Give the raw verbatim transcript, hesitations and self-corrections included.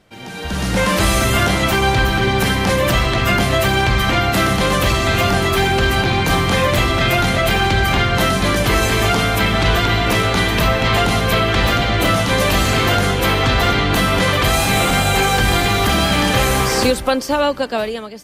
Si us pensàveu que acabaríem aquesta